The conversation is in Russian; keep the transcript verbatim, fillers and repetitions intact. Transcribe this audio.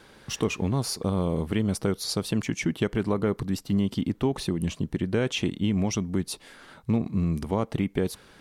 Что ж, у нас э, время остается совсем чуть-чуть. Я предлагаю подвести некий итог сегодняшней передачи и, может быть, ну, два, три, пять